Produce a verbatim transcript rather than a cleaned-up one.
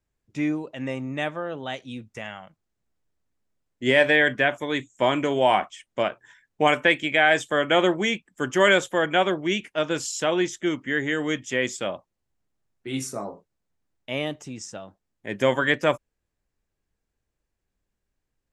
do, and they never let you down. Yeah, they are definitely fun to watch. But want to thank you guys for another week, for joining us for another week of the Sully Scoop. You're here with J-Sull, B-Sull, and T-Sull. And don't forget to